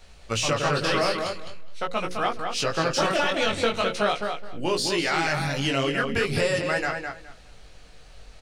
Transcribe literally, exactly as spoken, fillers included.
A shuck on a truck? Shuck on a truck? Shuck on a truck? Can I be on shuck on a truck? We'll see. I, you know, your big head might not.